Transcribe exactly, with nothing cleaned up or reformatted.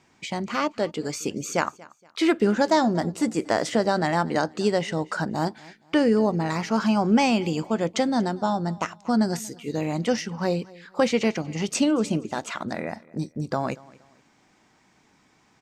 生他的这个形象。就是比如说在我们自己的社交能量比较低的时候，可能对于我们来说很有魅力，或者真的能帮我们打破那个死局的人，就是会会是这种就是侵入性比较强的人，你你懂我意思？